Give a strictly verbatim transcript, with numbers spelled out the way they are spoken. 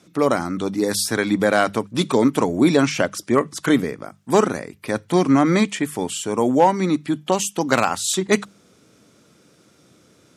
implorando di essere liberato. Di contro William Shakespeare scriveva: «Vorrei che attorno a me ci fossero uomini piuttosto grassi e